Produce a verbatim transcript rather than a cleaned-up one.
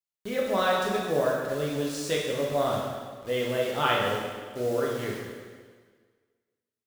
He applied to the court till he was sick of applying. They lay idle for a year.